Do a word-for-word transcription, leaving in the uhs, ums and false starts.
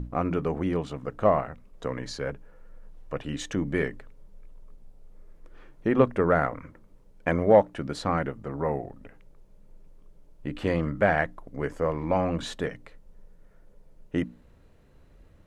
"Under the wheels of the car," Tony said, "but he's too big." He looked around and walked to the side of the road. He came back with a long stick. He